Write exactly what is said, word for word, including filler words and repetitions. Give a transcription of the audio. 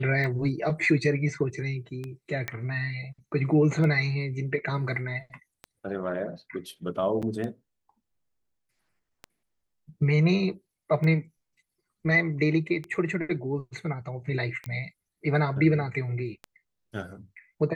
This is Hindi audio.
रहा है वही अब फ्यूचर की सोच रहे हैं कि क्या करना है, कुछ गोल्स बनाए हैं जिन पे काम करना है। अरे वाह यार, कुछ बताओ मुझे। मैंने अपने मैं डेली के छोटे छोटे गोल्स बनाता हूँ अपनी लाइफ में, इवन आप भी बनाते होंगे। हाँ हाँ। होता